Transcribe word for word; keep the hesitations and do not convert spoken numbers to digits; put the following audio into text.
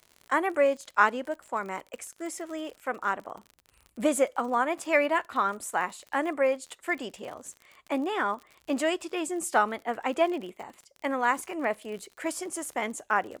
unabridged audiobook format exclusively from Audible. Visit alanaterry.com slash unabridged for details. And now, enjoy today's installment of Identity Theft, an Alaskan Refuge Christian suspense audiobook.